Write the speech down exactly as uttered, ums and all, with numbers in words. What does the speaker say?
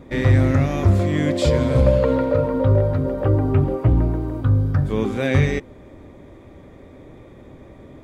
They are our future, for they